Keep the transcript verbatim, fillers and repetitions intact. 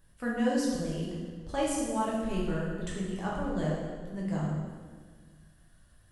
For nosebleed, place a wad of paper between the upper lip and the gum.